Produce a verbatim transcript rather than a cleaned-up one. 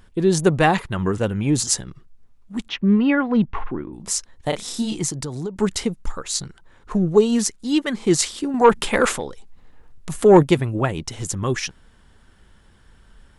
It is the back number that amuses him, which merely proves that he is a deliberative person who weighs even his humor carefully before giving way to his emotion.